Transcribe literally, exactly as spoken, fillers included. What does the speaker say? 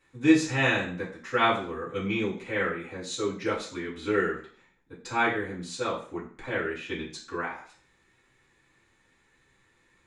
This hand that the traveler Emile Carey has so justly observed, the tiger himself would perish in its grasp.